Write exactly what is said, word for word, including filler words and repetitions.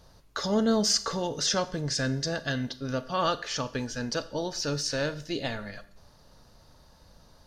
Cornels Court Shopping Centre and The Park Shopping Centre also serve the area.